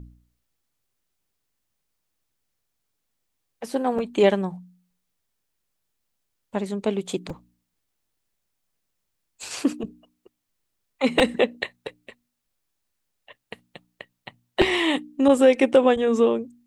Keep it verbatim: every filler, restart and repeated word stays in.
Es uno muy tierno, parece un peluchito. No sé de qué tamaño son.